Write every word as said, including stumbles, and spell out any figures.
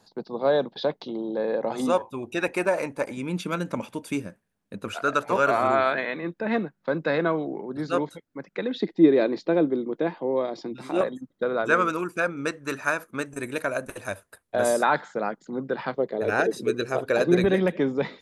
بتتغير بشكل رهيب يعني. بالظبط، وكده كده انت يمين شمال انت محطوط فيها، انت مش هتقدر هو تغير الظروف. آه، يعني انت هنا فانت هنا و- ودي بالظبط. ظروفك، ما تتكلمش كتير يعني، اشتغل بالمتاح هو عشان تحقق اللي بالظبط، انت بتعتمد زي ما عليه. بنقول فاهم، مد الحاف مد رجليك على قد لحافك آه بس. العكس، العكس، مد لحافك على قد العكس، مد رجليك، لحافك على قد هتمد رجلك رجلك. ازاي؟